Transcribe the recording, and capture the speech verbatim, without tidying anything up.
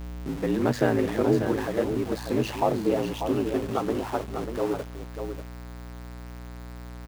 مثلا الحروب والحاجات دي، بس مش حرب يعني، مش طول الفيلم عمال يحارب الجو ده.